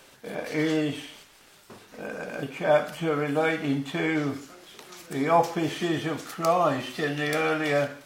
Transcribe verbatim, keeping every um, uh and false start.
is a chapter relating to the offices of Christ in the earlier